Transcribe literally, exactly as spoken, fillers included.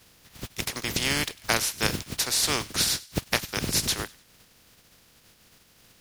It can be viewed as the Tausug's efforts to